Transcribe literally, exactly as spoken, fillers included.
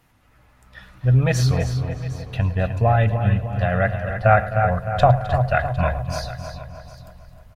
The missile can be applied in direct attack or topped attack modes.